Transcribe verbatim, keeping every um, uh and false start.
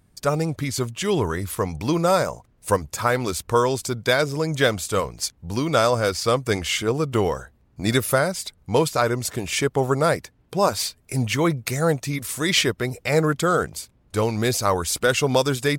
Stunning piece of jewelry from Blue Nile. From timeless pearls to dazzling gemstones, Blue Nile has something she'll adore. Need it fast? Most items can ship overnight. Plus, enjoy guaranteed free shipping and returns. Don't miss our special Mother's Day